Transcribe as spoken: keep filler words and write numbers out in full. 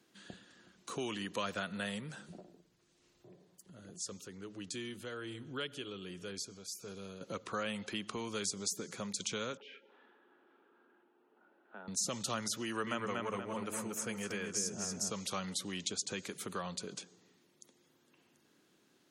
call you by that name. Uh, it's something that we do very regularly, those of us that are, are praying people, those of us that come to church. And sometimes we remember, we remember what a wonderful, wonderful thing, thing it is, it is, and sometimes we just take it for granted.